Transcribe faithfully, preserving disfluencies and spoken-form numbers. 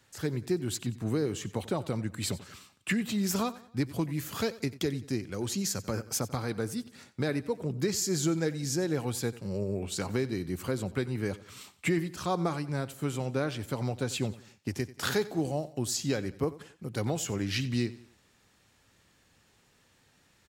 extrémité de ce qu'il pouvait supporter en termes de cuisson. Tu utiliseras des produits frais et de qualité. Là aussi, ça, ça paraît basique, mais à l'époque, on désaisonnalisait les recettes. On servait des, des fraises en plein hiver. Tu éviteras marinade, faisandage et fermentation, qui étaient très courants aussi à l'époque, notamment sur les gibiers.